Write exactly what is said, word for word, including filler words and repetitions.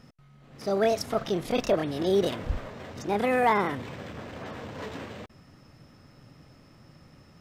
So where's fucking Fritter when you need him? He's never around.